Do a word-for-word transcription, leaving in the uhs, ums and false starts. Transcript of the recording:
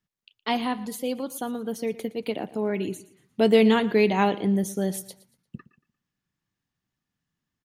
I have disabled some of the certificate authorities, but they're not grayed out in this list.